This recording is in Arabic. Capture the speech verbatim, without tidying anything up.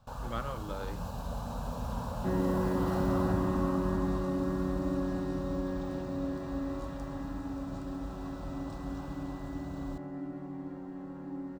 معانا ولا ايه؟